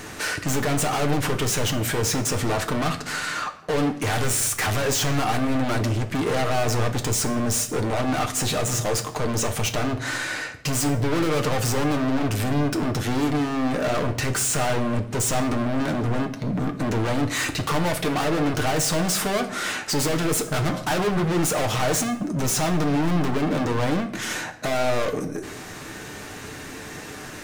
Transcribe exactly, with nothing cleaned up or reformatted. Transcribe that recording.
diese ganze Album-Fotosession für Seeds of Love gemacht. Und ja, das Cover ist schon eine Anlehnung an die Hippie-Ära, so habe ich das zumindest neunundachtzig, als es rausgekommen ist, auch verstanden. Die Symbole da drauf, Sonne, Mond, Wind und Regen äh, und Textzeilen mit The Sun, The Moon and the Wind and the Rain, die kommen auf dem Album in drei Songs vor. So sollte das äh, Album übrigens auch heißen, The Sun, The Moon, The Wind and the Rain. Äh,